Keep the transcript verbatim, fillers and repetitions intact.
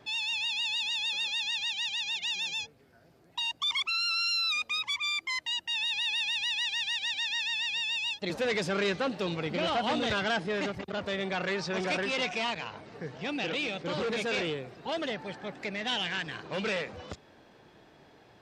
¿Usted de qué se ríe tanto, hombre? Que no, me está haciendo hombre. Una gracia desde hace un rato y venga a reírse, venga a reírse. ¿Qué quiere que haga? Yo me río. ¿Pero, todo ¿pero por qué se ríe? Hombre, pues porque me da la gana. Hombre...